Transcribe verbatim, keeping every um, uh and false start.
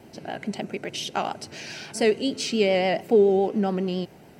uh, contemporary British art. So each year, four nominees